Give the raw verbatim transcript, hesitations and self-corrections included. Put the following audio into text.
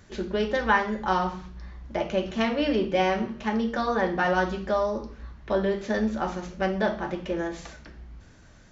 to greater run of that can carry with them chemical and biological pollutants or suspended particles